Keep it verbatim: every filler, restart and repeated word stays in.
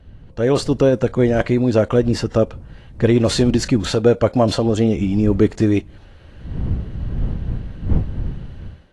Tadyhle to je takový nějaký můj základní setup, který nosím vždycky u sebe, pak mám samozřejmě i jiné objektivy.